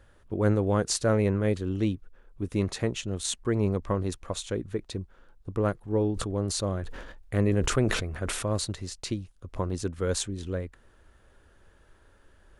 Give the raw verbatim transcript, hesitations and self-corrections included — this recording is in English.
But when the white stallion made a leap with the intention of springing upon his prostrate victim, the black rolled to one side, and in a twinkling had fastened his teeth upon his adversary's leg.